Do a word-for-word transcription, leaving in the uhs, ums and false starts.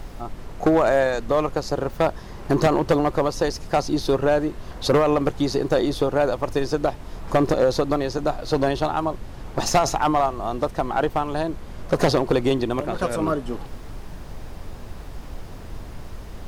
kuwa doolarka sarrifa intaan u tagno kaba sayska kaas ii soo raadi sarwaal lambarkiisa inta ii soo raadi afartan iyo saddex soddon iyo saddex soddon iyo shan camal wax saas camal aan dadka macrifaan lahayn dadkaas aan kala geen jirnay markaan Soomaali joogto